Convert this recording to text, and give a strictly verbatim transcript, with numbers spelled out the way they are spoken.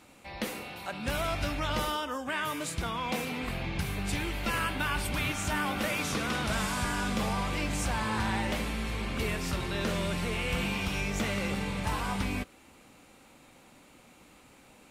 Another run around the stone to find my sweet salvation. I'm on inside, it's a little hazy.